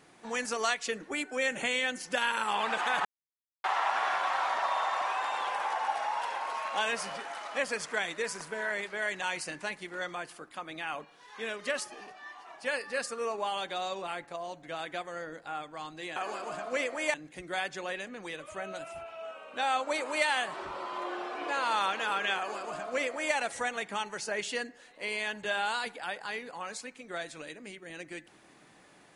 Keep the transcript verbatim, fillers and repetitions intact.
Wins election, we win hands down. uh, this is this is great. This is very very nice, and thank you very much for coming out. You know, just just, just a little while ago, I called uh, Governor uh, Romney. Uh, we we and congratulate him, and we had a friend. No, we we had. No, no, no. We we had a friendly conversation, and uh, I, I, I honestly congratulate him. He ran a good.